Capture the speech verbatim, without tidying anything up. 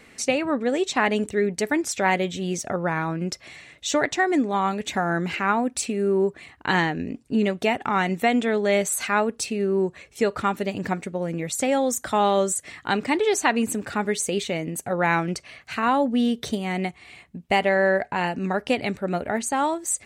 Today, we're really chatting through different strategies around short-term and long-term, how to, um, you know, get on vendor lists, how to feel confident and comfortable in your sales calls, um, kind of just having some conversations around how we can better uh, market and promote ourselves